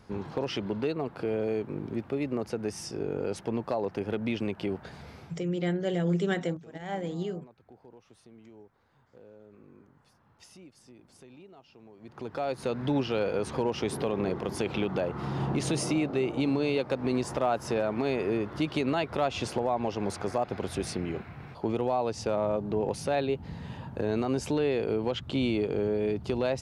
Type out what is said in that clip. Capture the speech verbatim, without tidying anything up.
Хороший будинок, відповідно, це десь спонукало тих грабіжників. Estoy mirando la última temporada de You. На таку хорошу сім'ю. Всі, всі в селі нашому відкликаються дуже з хорошої сторони про цих людей. І сусіди, і ми, як адміністрація, ми тільки найкращі слова можемо сказати про цю сім'ю. Увірвалися до оселі, нанесли важкі тілесні